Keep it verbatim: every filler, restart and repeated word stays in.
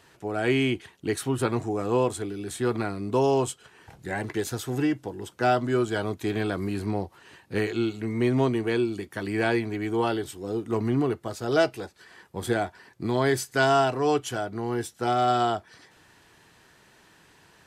por ahí le expulsan a un jugador, se le lesionan dos, ya empieza a sufrir por los cambios, ya no tiene la mismo, eh, el mismo nivel de calidad individual en su jugador. Lo mismo le pasa al Atlas. O sea, no está Rocha, no está